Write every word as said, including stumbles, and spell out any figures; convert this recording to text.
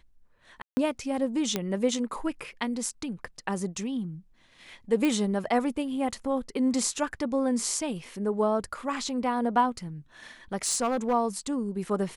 And yet he had a vision, a vision quick and distinct as a dream. The vision of everything he had thought indestructible and safe in the world crashing down about him, like solid walls do before the